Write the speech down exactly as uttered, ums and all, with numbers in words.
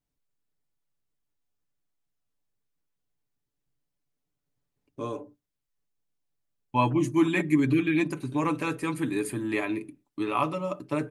اه. هو بوش بول ليج بيدل ان انت بتتمرن ثلاث ايام في ال... في ال... يعني العضله ثلاث